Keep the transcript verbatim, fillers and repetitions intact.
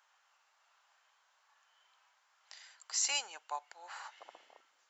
ксения попов